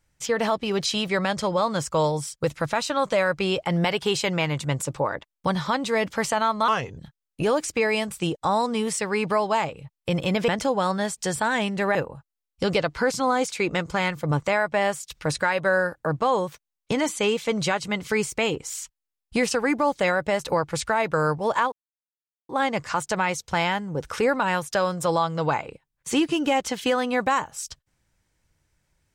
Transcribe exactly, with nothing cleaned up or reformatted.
is here to help you achieve your mental wellness goals with professional therapy and medication management support. one hundred percent online. You'll experience the all-new Cerebral Way, an innovative mental wellness designed to you. You'll get a personalized treatment plan from a therapist, prescriber, or both in a safe and judgment-free space. Your Cerebral therapist or prescriber will outline a customized plan with clear milestones along the way, so you can get to feeling your best.